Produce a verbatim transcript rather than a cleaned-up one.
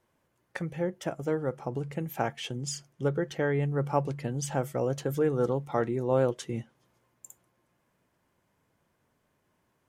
Compared to other Republican factions, Libertarian Republicans have relatively little party loyalty.